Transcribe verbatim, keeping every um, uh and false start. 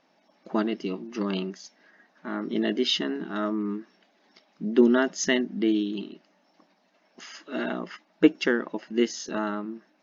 quantity of drawings. Um, in addition, um, do not send the uh, picture of this um,